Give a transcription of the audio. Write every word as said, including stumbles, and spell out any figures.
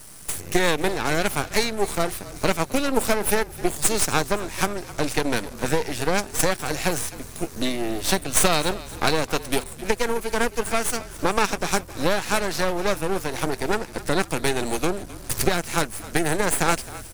كامل على رفع أي مخالفة، رفع كل المخالفات بخصوص عدم حمل الكمامة. هذا إجراء سيقع الحرص بشكل صارم على تطبيقه. إذا كان هو في كرهبته الخاصة ما مع حتى حد لا حرج ولا ضرورة لحمل الكمامة. التنقل بين المدن بطبيعة الحال بين هنا ساعات